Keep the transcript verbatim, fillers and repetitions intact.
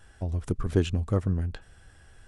of the provisional government.